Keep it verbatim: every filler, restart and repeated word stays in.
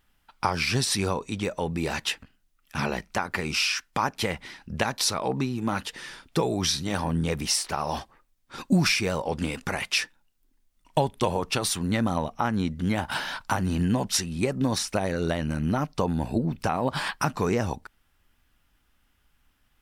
a že si ho ide objať. Ale takej špate dať sa objímať, to už z neho nevystalo. Ušiel od nej preč. Od toho času nemal ani dňa, ani noci, jednostaj len na tom hútal, ako jeho